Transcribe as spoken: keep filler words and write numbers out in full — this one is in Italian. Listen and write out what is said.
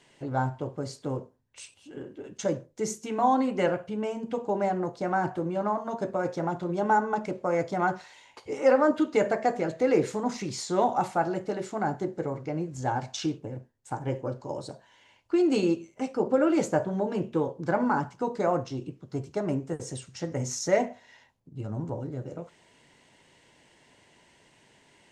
È arrivato questo, cioè testimoni del rapimento, come hanno chiamato mio nonno, che poi ha chiamato mia mamma, che poi ha chiamato... Eravamo tutti attaccati al telefono fisso a fare le telefonate per organizzarci, per fare qualcosa. Quindi, ecco, quello lì è stato un momento drammatico che oggi, ipoteticamente, se succedesse, Dio non voglia, vero?